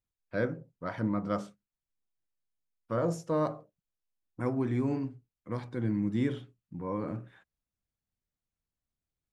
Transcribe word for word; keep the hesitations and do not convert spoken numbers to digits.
حلو، رايح المدرسة. فيا اسطى، أول يوم رحت للمدير بقول-